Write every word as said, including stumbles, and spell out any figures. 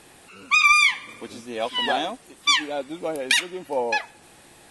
Which is the alpha male? Yeah, this one is looking for